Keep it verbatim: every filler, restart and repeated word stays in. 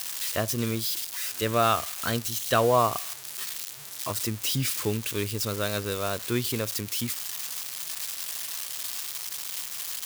Der hatte nämlich, der war eigentlich Dauer auf dem Tiefpunkt, würde ich jetzt mal sagen. Also er war durchgehend auf dem Tiefpunkt.